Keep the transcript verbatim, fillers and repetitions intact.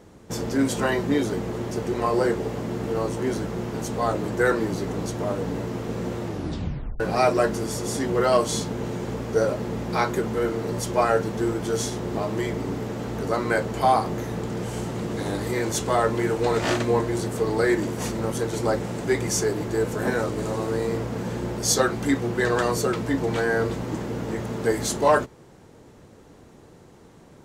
To do strange music, to do my label. You know, it's music inspired me. Their music inspired me. And I'd like to see what else that I could have been inspired to do just by meeting. Because I met Pac, and he inspired me to want to do more music for the ladies. You know what I'm saying? Just like Biggie said he did for him, you know what I mean? Certain people, being around certain people, man, they spark